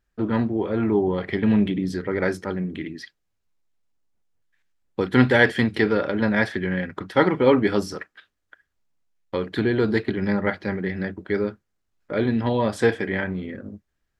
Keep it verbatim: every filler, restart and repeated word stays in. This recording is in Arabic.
جنبه وقال له كلمه انجليزي، الراجل عايز يتعلم انجليزي. قلت له انت قاعد فين كده؟ قال لي انا قاعد في اليونان. كنت فاكره في الاول بيهزر، فقلت له ايه اللي وداك اليونان، رايح تعمل ايه هناك وكده؟ فقال لي ان هو سافر يعني